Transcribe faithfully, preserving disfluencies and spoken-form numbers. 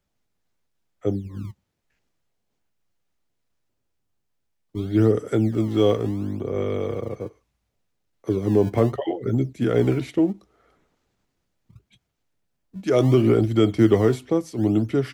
Ähm, also die, in, in dieser, in, äh, also einmal in Pankow endet die eine Richtung, die andere entweder in Theodor-Heuss-Platz am Olympiastadion.